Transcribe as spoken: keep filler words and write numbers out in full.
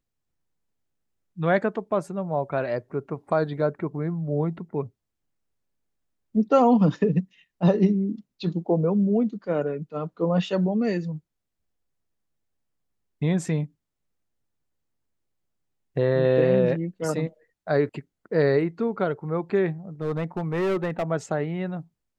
Não é que eu tô passando mal, cara. É porque eu tô fadigado que eu comi muito, pô. Então, aí, tipo, comeu muito, cara. Então é porque eu achei bom mesmo. Sim, sim. É, Entendi, cara. sim. Aí, o que, é, e tu, cara, comeu o quê? Não, nem comeu, nem tá mais saindo.